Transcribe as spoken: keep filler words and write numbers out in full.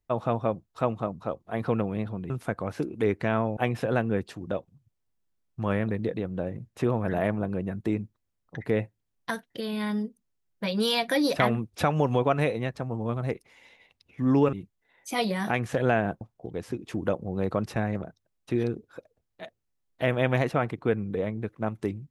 Không không không không không không, anh không đồng ý, anh không đồng ý. Phải có sự đề cao, anh sẽ là người chủ động mời em đến địa điểm đấy chứ không phải là em là người nhắn tin. Ok. Ok anh. Vậy nha, có gì anh. Trong trong một mối quan hệ nhé, trong một mối quan hệ luôn thì Sao vậy? anh sẽ là của cái sự chủ động của người con trai em ạ, chứ em em hãy cho anh cái quyền để anh được nam tính.